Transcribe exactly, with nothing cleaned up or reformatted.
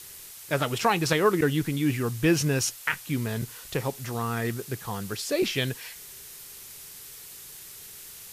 As I was trying to say earlier, you can use your business acumen to help drive the conversation.